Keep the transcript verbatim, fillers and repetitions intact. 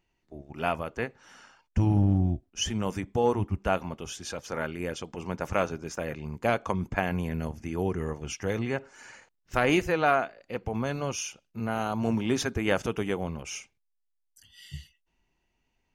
που λάβατε του συνοδοιπόρου του τάγματος της Αυστραλίας, όπως μεταφράζεται στα ελληνικά, Companion of the Order of Australia. Θα ήθελα επομένως να μου μιλήσετε για αυτό το γεγονός.